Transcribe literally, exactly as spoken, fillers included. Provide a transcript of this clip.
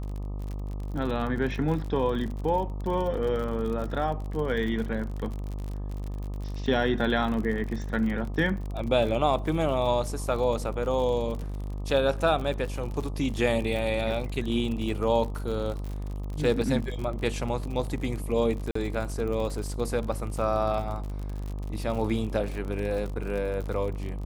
Allora, mi piace molto l'hip hop, eh, la trap e il rap, sia italiano che, che straniero. A te? È bello, no, più o meno la stessa cosa, però cioè in realtà a me piacciono un po' tutti i generi, eh, anche l'indie, il rock, cioè per Mm-mm. esempio mi piacciono molto, molto i Pink Floyd, i Guns N' Roses, cose abbastanza diciamo vintage per, per, per oggi.